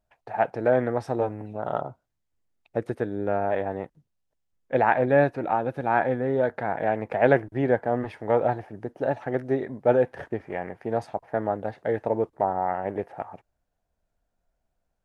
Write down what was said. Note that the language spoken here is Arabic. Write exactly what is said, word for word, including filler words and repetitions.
تح- تلاقي ان مثلا آه، حته ال يعني العائلات والقعدات العائليه ك يعني كعيله كبيره كمان، مش مجرد اهل في البيت، لا الحاجات دي بدات تختفي. يعني في ناس حرفيا ما عندهاش اي ترابط مع عيلتها.